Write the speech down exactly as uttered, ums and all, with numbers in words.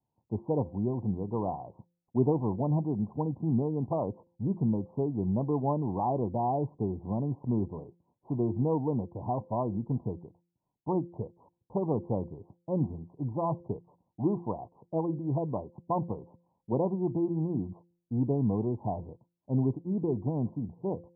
The set of wheels in your garage. With over one hundred twenty-two million parts, you can make sure your number one ride or die stays running smoothly, so there's no limit to how far you can take it. Brake kits, turbochargers, engines, exhaust kits, roof racks, L E D headlights, bumpers, whatever your baby needs, eBay Motors has it. And with eBay Guaranteed Fit,